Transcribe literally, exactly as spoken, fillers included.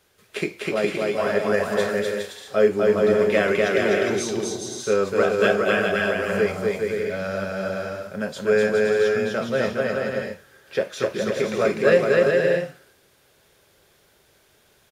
Kick, kick, play, play, play, head left, left, over, over, over, garage, garage, serve, wrap, that, round, round, thing, uh, and that's where the strings up there, jack socket and a kick plate there, there, there.